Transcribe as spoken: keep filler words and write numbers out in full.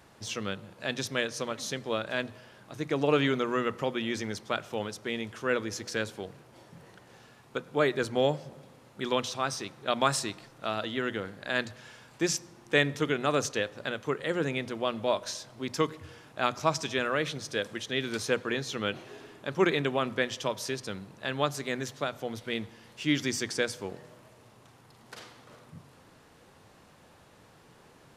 instrument and just made it so much simpler. And I think a lot of you in the room are probably using this platform. It's been incredibly successful. But wait, there's more. We launched HiSeq, uh, MySeq uh, a year ago. And this then took it another step, and it put everything into one box. We took our cluster generation step, which needed a separate instrument, and put it into one benchtop system. And once again, this platform has been hugely successful.